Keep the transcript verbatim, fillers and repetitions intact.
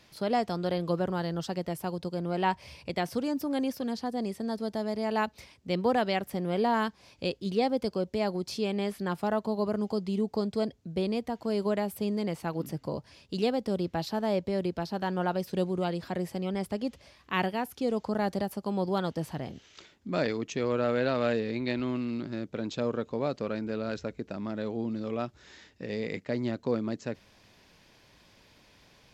zuela eta ondoren gobernuaren osaketa ezagutu genuela, eta zuri entzun genizun esaten izendatu eta berehala denbora behartzen nuela, e, hilabeteko epea gutxienez Nafarroako gobernuko diru kontuen benetako egora zein den ezagutzeko. Hilabete hori pasada, epe hori pasada, nolabait zure buruari jarri zenion, ez dakit argazki orokorra ateratzeko moduan ote zaren. Bai, gutxi gora bera, bai, egin genuen e, prentsaurreko bat, orain dela ez dakit hamar egun edola, e, ekainako emaitzak